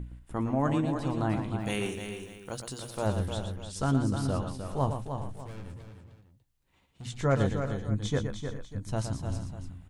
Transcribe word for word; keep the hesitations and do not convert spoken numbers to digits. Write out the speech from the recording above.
From morning until night he bathed, brushed his feathers, sunned himself, fluffed. He strutted and chipped incessantly.